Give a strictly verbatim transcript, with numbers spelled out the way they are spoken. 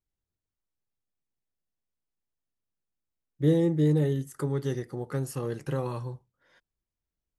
Bien, bien, ahí como llegué como cansado del trabajo.